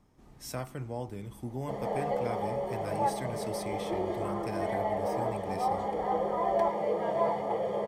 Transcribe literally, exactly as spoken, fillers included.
Saffron Walden jugó un papel clave en la Eastern Association durante la Revolución Inglesa.